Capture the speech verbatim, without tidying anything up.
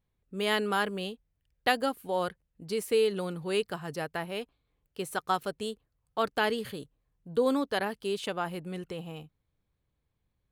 Myanmar میں tug of war جسے loan ہوئے کہا جاتا ہے کہ ثقافتی اور تاریخی دونوں طرح کے شواہد ملتے ہیں۔